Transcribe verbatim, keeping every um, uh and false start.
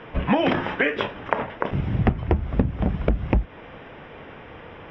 Move, bitch!